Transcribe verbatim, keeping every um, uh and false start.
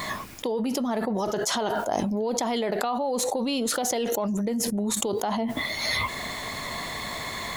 तो भी तुम्हारे को बहुत अच्छा लगता है। वो चाहे लड़का हो, उसको भी उसका सेल्फ कॉन्फिडेंस बूस्ट होता है।